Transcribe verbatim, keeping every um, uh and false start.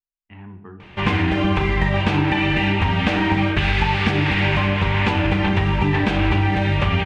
Amber.